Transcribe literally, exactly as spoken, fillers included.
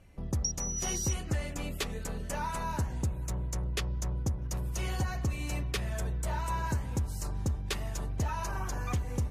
This shit made me feel alive. I feel like we in paradise, paradise.